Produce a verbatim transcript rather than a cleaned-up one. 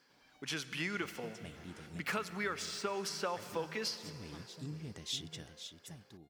which is beautiful because we are so self-focused.